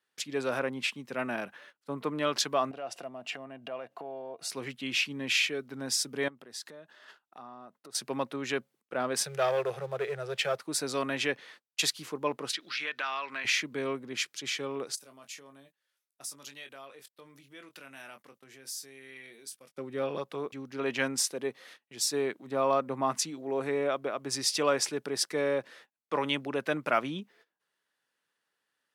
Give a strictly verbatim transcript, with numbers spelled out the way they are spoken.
přijde zahraniční trenér. V tomto měl třeba Andrea Stramaccioni daleko složitější než dnes Brian Priske a to si pamatuju, že právě jsem dával dohromady i na začátku sezóny, že český fotbal prostě už je dál, než byl, když přišel Stramaccioni. A samozřejmě dál i v tom výběru trenéra, protože si Sparta udělala to due diligence, tedy že si udělala domácí úlohy, aby, aby zjistila, jestli Priske pro ně bude ten pravý.